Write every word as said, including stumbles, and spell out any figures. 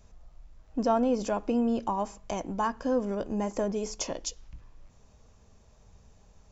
Donny IS dropping Me off At Barker Road Methodist Church